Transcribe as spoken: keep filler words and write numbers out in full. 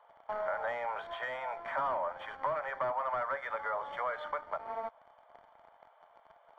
Her name's Jane Cowan. She's brought in here by one of my regular girls, Joyce Whitman.